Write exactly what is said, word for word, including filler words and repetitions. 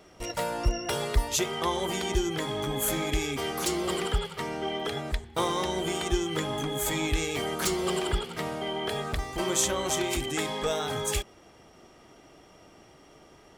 J'ai envie de me bouffer les couilles, envie de me bouffer les couilles, pour me changer des pattes.